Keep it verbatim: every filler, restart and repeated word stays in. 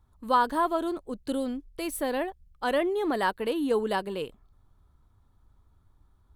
वाघावरून उतरून ते सरळ अरण्यमलाकडे येऊ लागले.